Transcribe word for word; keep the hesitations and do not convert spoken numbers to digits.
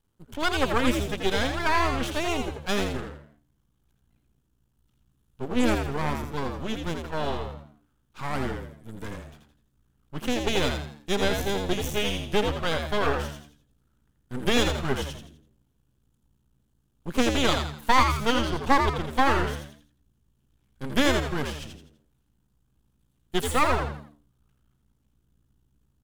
Plenty of reasons to get angry. I understand anger. But we have to rise above. We've been called higher than that. We can't be an M S N B C Democrat first and then a Christian. We can't be a Fox News Republican first and then a Christian. If so,